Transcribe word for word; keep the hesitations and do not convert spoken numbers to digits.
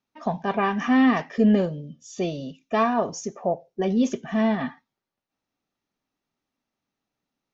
ของตารางห้าคือหนึ่ง สี่ เก้า สิบหก และยี่สิบห้า